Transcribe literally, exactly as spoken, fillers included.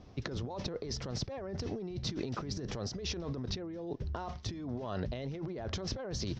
Because water is transparent, we need to increase the transmission of the material up to one, and here we have transparency.